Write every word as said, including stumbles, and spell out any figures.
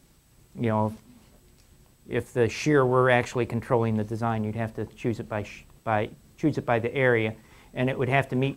you know, if the shear were actually controlling the design, you'd have to choose it by, sh by, choose it by the area, and it would have to meet